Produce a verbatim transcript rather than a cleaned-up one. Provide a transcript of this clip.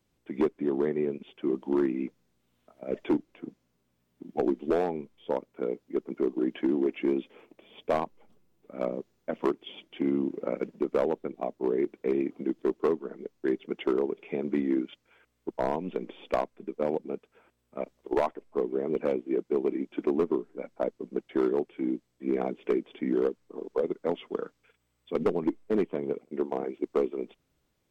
to get the Iranians to agree uh, to, to what we've long sought to get them to agree to, which is to stop uh, efforts to uh, develop and operate a nuclear program that creates material that can be used for bombs, and to stop the development uh, of a rocket program that has the ability to deliver that type of material to the United States, to Europe, or rather elsewhere. So I don't want to do anything that undermines the President's